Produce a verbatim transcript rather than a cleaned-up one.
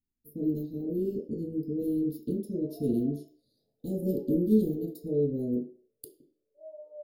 from the Harry-LaGrange interchange of the Indiana Toll Road.